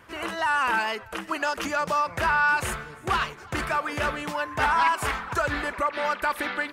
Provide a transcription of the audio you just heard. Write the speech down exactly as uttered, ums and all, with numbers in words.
Light. We not care about cars. Why? Because we are we one boss. Tell the promoter fi bring